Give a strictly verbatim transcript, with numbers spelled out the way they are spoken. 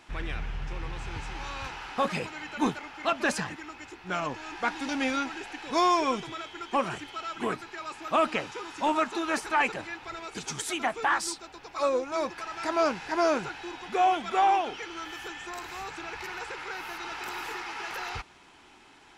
Okay, good. Up the side. Now, back to the middle. Good. All right, good. Okay, over to the striker. Did you see that pass? Oh, look. Come on, come on. Go, go.